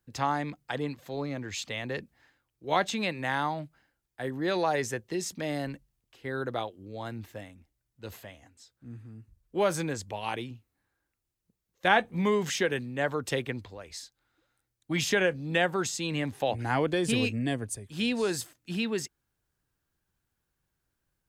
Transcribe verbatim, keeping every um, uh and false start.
time, I didn't fully understand it. Watching it now, I realized that this man cared about one thing, the fans. Mm-hmm. Wasn't his body. That move should have never taken place. We should have never seen him fall. Nowadays, he, it would never take place. He was, he was